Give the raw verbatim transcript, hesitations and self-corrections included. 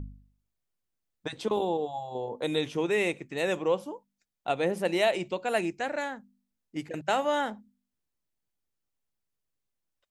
De hecho, en el show de que tenía de Broso, a veces salía y toca la guitarra y cantaba.